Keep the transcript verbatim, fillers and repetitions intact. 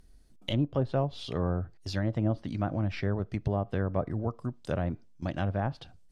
Any place else, or is there anything else that you might want to share with people out there about your work group that I might not have asked?